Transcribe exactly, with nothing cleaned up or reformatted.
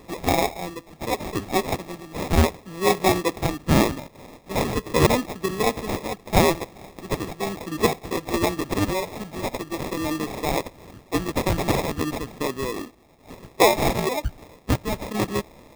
and the protected within the campaign. This is a payment to the local campaign which has been conducted during the Bugatti distribution on the site on the twenty-seventh of February. After that, approximately